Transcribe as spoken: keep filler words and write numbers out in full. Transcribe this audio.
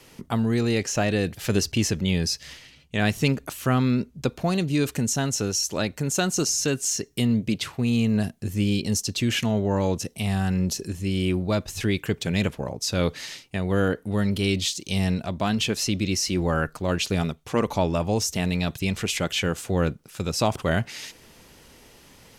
I'm really excited for this piece of news. You know, I think from the point of view of consensus, like consensus sits in between the institutional world and the Web three crypto native world. So, you know, we're we're engaged in a bunch of C B D C work, largely on the protocol level, standing up the infrastructure for for the software.